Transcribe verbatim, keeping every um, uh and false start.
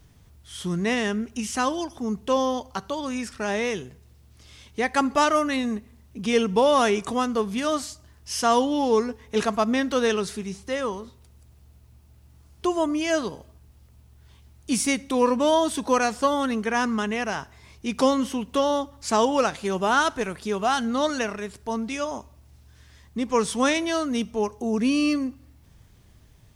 Sunem, y Saúl juntó a todo Israel y acamparon en Gilboa. Y cuando vio Saúl el campamento de los filisteos, tuvo miedo y se turbó su corazón en gran manera. Y consultó Saúl a Jehová, pero Jehová no le respondió, ni por sueños, ni por Urim,